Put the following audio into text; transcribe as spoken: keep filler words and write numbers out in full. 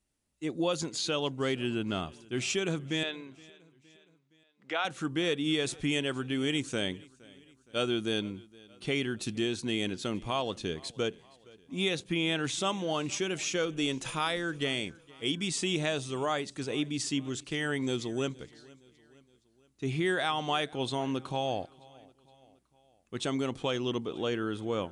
it wasn't celebrated enough. There should have been, God forbid E S P N ever do anything other than cater to Disney and its own politics, but E S P N or someone should have showed the entire game. A B C has the rights because A B C was carrying those Olympics. To hear Al Michaels on the call, which I'm going to play a little bit later as well.